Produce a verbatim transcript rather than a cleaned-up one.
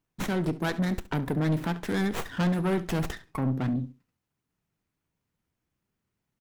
department at the manufacturer's Hanover Trust Company.